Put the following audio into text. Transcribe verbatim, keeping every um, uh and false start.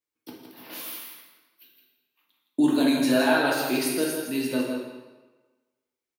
Organitzarà les festes des del